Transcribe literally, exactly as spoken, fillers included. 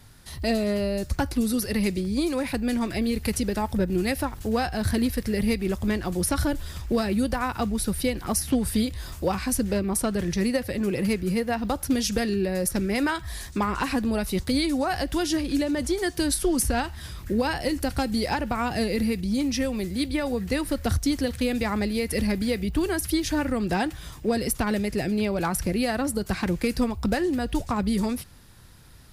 أه تقتلوا زوز إرهابيين، واحد منهم أمير كتيبة عقبة بن نافع وخليفة الإرهابي لقمان أبو صخر، ويدعى أبو سفيان الصوفي. وحسب مصادر الجريدة فإنه الإرهابي هذا هبط من جبل سمامة مع أحد مرافقيه وتوجه إلى مدينة سوسة والتقى بأربعة إرهابيين جاءوا من ليبيا وبدأوا في التخطيط للقيام بعمليات إرهابية بتونس في شهر رمضان، والاستعلامات الأمنية والعسكرية رصدت تحركاتهم قبل ما توقع بهم